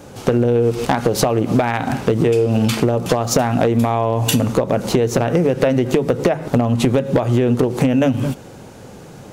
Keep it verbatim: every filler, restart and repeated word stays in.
từ lơ à cửa sau lì ba để dương lơ qua sang ai màu mình có bật chia sẻ về tên thì chụp bật chắc nòng chỉ vật bỏ dương cục kia nâng